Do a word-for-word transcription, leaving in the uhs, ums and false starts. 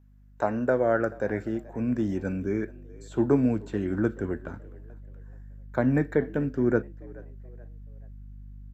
தண்டவாளத்தருகே குந்தி இருந்து சுடுமூச்சை இழுத்து விட்டான். கண்ணுக்கட்டும் தூர